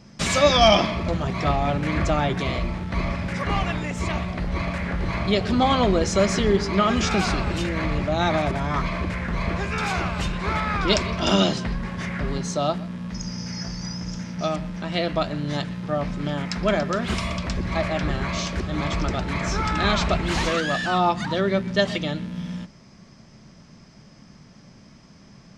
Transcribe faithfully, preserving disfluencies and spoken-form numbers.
Ugh. Oh my god, I'm gonna die again. Come on, Alyssa! Yeah, come on, Alyssa. Seriously. No, I'm just gonna see. Blah, blah, blah. Yeah, ugh. Alyssa. Oh, I hit a button that brought up the map. Whatever. I, I mash. I mash my buttons. Mash buttons very well. Oh, there we go. Death again.